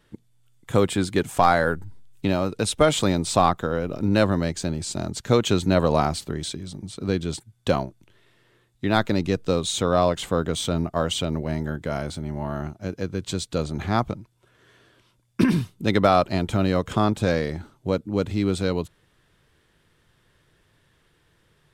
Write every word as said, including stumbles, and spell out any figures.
coaches get fired, you know, especially in soccer. It never makes any sense. Coaches never last three seasons. They just don't. You're not going to get those Sir Alex Ferguson, Arsene Wenger guys anymore. It, it, it just doesn't happen. Think about Antonio Conte, what, what he was able to